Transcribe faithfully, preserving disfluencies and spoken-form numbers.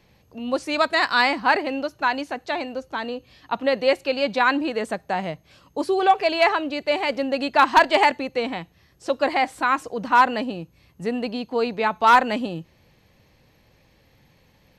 मुसीबतें आए, हर हिंदुस्तानी, सच्चा हिंदुस्तानी अपने देश के लिए जान भी दे सकता है। उसूलों के लिए हम जीते हैं, जिंदगी का हर जहर पीते हैं। शुक्र है सांस उधार नहीं, जिंदगी कोई व्यापार नहीं।